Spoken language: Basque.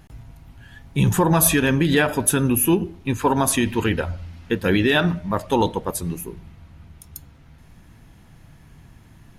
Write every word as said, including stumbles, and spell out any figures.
Informazioaren bila jotzen duzu informazio iturrira, eta bidean Bartolo topatzen duzu.